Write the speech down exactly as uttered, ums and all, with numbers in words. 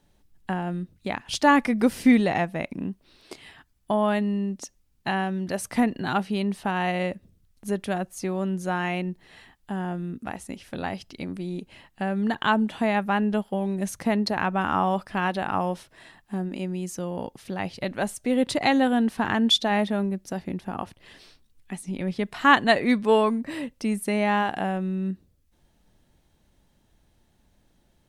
ähm, ja, starke Gefühle erwecken. Und ähm, das könnten auf jeden Fall Situationen sein, ähm, weiß nicht, vielleicht irgendwie ähm, eine Abenteuerwanderung. Es könnte aber auch gerade auf ähm, irgendwie so vielleicht etwas spirituelleren Veranstaltungen gibt es auf jeden Fall oft, weiß nicht, irgendwelche Partnerübungen, die sehr, ähm,